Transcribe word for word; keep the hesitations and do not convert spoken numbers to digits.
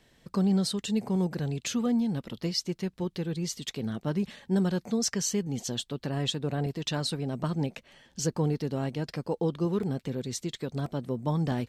Кон и насочени кон ограничување на протестите по терористички напади на маратонска седница што траеше до раните часови на Бадник. Законите доаѓаат како одговор на терористичкиот напад во Бондај,